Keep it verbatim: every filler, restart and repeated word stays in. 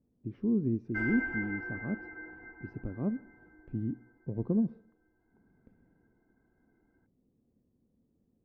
des choses et essayer, puis ça rate, puis c'est pas grave, puis on recommence.